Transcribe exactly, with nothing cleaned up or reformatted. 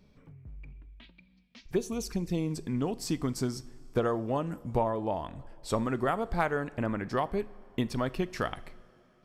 This list contains note sequences that are one bar long. So I'm going to grab a pattern and I'm going to drop it into my kick track.